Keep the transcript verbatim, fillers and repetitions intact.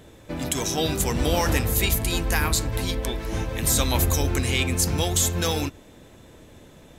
into a home for more than fifteen thousand people and some of Copenhagen's most known